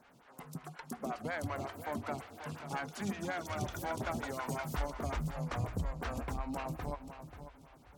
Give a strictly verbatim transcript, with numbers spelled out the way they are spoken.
Bàbá ẹ̀ motherfucker, àǹtí ìyá ẹ̀ motherfucker, you're a motherfucker, you're a motherfucker, I'm a motherfucker.